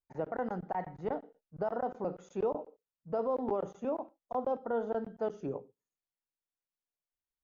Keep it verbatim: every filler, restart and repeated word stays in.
d'aprenentatge, de reflexió, d'avaluació o de presentació.